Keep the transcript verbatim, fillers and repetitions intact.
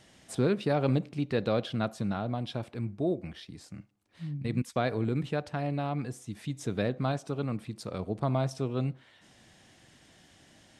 Zwölf Jahre Mitglied der deutschen Nationalmannschaft im Bogenschießen. Mhm. Neben zwei Olympiateilnahmen ist sie Vize-Weltmeisterin und Vize-Europameisterin.